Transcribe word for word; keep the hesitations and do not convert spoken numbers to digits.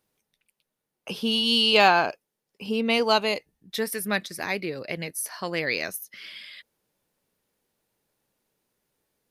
He, uh, he may love it just as much as I do, and it's hilarious.